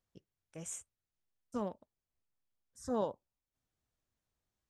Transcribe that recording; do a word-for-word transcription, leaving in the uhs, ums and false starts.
です。そう、そう。